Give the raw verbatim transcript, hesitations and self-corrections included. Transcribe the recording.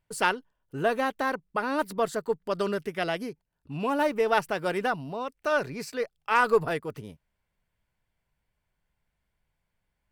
साल लगातार पाँच वर्षको पदोन्नतिका लागि मलाई बेवास्ता गरिँदा म त रिसले आगो भएको थिएँ।